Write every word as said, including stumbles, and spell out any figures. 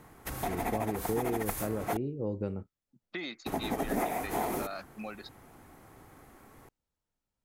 ¿El Juan juegas algo así o qué onda? Sí, sí, sí, voy al gym, de hecho, a- como el de